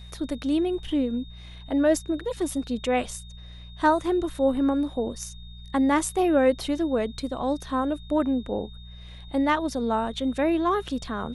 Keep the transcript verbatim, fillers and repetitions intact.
with a gleaming plume, and most magnificently dressed, held him before him on the horse, and thus they rode through the wood to the old town of Bordenborg, and that was a large and very lively town.